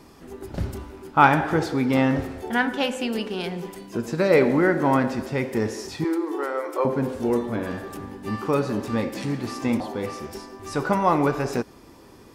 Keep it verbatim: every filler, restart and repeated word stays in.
Hi, I'm Chris Wiegand. And I'm Casey Wiegand. So today we're going to take this two-room open floor plan and close it to make two distinct spaces. So come along with us as